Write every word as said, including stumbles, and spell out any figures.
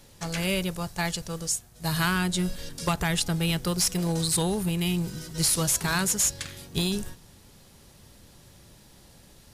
Valéria, boa tarde a todos da rádio, boa tarde também a todos que nos ouvem, né, de suas casas. E